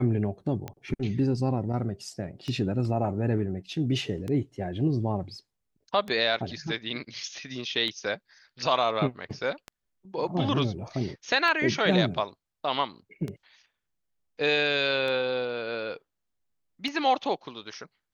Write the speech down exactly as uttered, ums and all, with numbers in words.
önemli nokta bu. Şimdi bize zarar vermek isteyen kişilere zarar verebilmek için bir şeylere ihtiyacımız var bizim. Tabii eğer ki Hani istediğin istediğin şey ise zarar hı, vermekse bu- aynen buluruz. öyle. Hani Senaryoyu şöyle yani yapalım. Tamam mı? hı, Ee, bizim ortaokulu düşün.